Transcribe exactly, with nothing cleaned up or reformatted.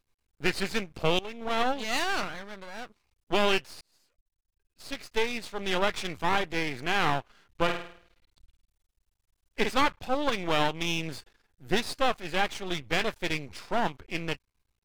This isn't polling well? Yeah, I remember that. Well, it's six days from the election, five days now, but it's not polling well means this stuff is actually benefiting Trump in that